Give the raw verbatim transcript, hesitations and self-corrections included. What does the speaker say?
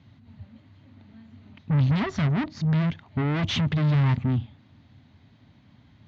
Меня зовут Сбер, очень приятный.